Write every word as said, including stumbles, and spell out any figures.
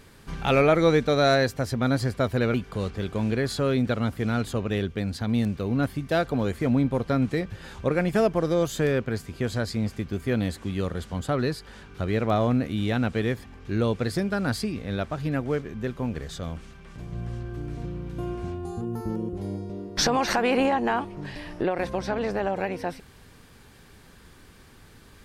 A lo largo de toda esta semana se está celebrando I C O T, el Congreso Internacional sobre el Pensamiento, una cita, como decía, muy importante, organizada por dos eh, prestigiosas instituciones cuyos responsables, Javier Baón y Ana Pérez, lo presentan así en la página web del Congreso. Somos Javier y Ana, los responsables de la organización.